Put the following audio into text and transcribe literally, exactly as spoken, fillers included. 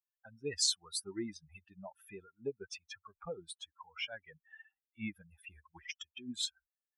and this was the reason he did not feel at liberty to propose to Korchagin, even if he had wished to do so.